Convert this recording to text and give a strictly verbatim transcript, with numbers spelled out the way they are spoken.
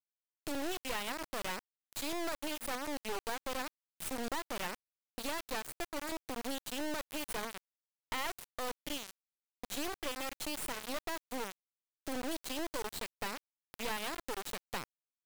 तुम्ही व्यायाम करा, जिममध्ये जाऊन योगा करा, झुंबा करा. या जास्त करून तुम्ही जिममध्ये जाऊन ॲज अ टीम जिम ट्रेनरची सहाय्यता घेऊन तुम्ही जिम करू शकता, व्यायाम करू शकता.